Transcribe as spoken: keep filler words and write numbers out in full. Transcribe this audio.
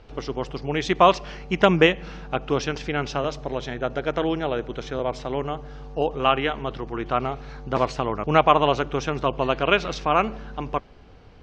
pressupostos municipals i també actuacions finançades per la Generalitat de Catalunya, la Diputació de Barcelona o l'àrea metropolitana de Barcelona. Una part de les actuacions del Pla de Carrers es faran en